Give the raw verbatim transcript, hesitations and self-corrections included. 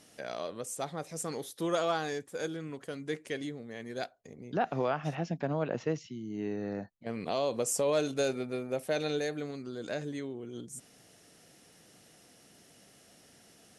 آه، بس احمد حسن اسطوره قوي، يعني اتقال انه كان دكه ليهم يعني، لا يعني. لا هو احمد حسن كان هو الاساسي. آه، كان اه بس هو ال- ده, ده, ده, ده فعلا لعب لمن- للاهلي والز...